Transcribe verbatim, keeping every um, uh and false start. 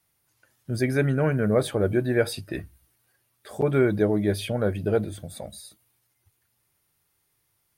Nous examinons une loi sur la biodiversité. Trop de dérogations la videraient de son sens.